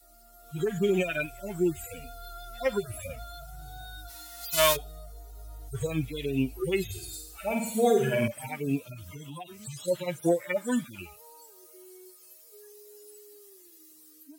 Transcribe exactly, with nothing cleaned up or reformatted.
They're doing that on everything. Everything. So, with them getting raises, I'm for them having a good life, just like I'm for everybody.